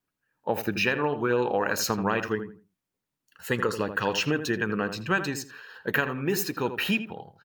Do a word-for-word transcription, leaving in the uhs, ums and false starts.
of the general will, or as some right-wing thinkers like Carl Schmitt did in the nineteen twenties, a kind of mystical people